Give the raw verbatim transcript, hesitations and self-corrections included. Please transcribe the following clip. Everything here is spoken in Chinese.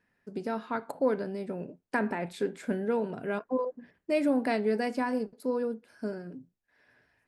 比较 hardcore 的那种蛋白质纯肉嘛，然后那种感觉在家里做又很